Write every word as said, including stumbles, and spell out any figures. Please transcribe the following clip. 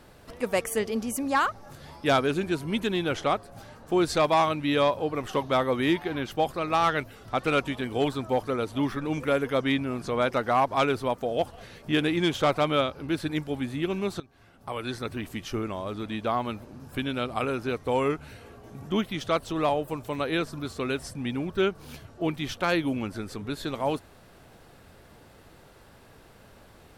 gewechselt in diesem Jahr? Ja, wir sind jetzt mitten in der Stadt. Voriges Jahr waren wir oben am Stockberger Weg in den Sportanlagen. Hatte natürlich den großen Vorteil, dass Duschen, Umkleidekabinen und so weiter gab. Alles war vor Ort. Hier in der Innenstadt haben wir ein bisschen improvisieren müssen. Aber das ist natürlich viel schöner. Also die Damen finden das alle sehr toll, durch die Stadt zu laufen, von der ersten bis zur letzten Minute. Und die Steigungen sind so ein bisschen raus.